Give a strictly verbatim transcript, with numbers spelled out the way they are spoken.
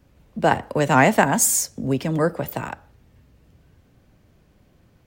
But with I F S, we can work with that.